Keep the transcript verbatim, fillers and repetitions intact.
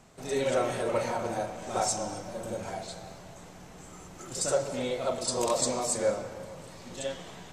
The image on my head, what happened that last moment of impact. It stuck with me up until about two months ago.